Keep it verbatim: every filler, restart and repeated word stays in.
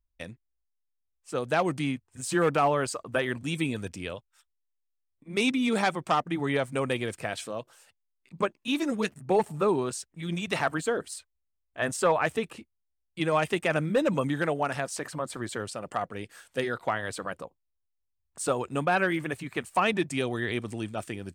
in. So that would be zero dollars that you're leaving in the deal. Maybe you have a property where you have no negative cash flow, but even with both of those, you need to have reserves. And so I think, you know, I think at a minimum, you're going to want to have six months of reserves on a property that you're acquiring as a rental. So no matter even if you can find a deal where you're able to leave nothing in the